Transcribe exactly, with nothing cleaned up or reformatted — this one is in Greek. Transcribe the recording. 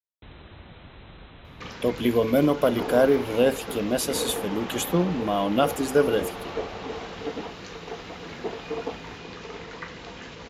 Το πληγωμένο παλικάρι βρέθηκε μέσα στις φελούκες του, μα ο ναύτης δεν βρέθηκε.